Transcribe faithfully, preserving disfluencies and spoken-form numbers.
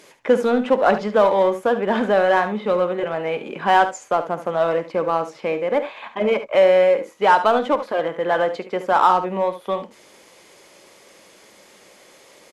kısmını çok acı da olsa biraz öğrenmiş olabilirim. Hani hayat zaten sana öğretiyor bazı şeyleri. Hani e, ya bana çok söylediler açıkçası abim olsun